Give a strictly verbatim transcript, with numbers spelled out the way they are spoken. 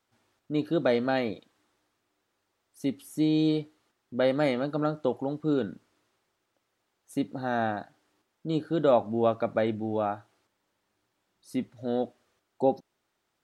นี่คือใบไม้สิบสี่ใบไม้มันกำลังตกลงพื้นสิบห้านี่คือดอกบัวกับใบบัวสิบหกกบ